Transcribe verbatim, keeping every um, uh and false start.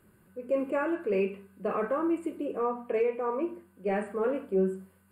We can calculate the atomicity of triatomic gas molecules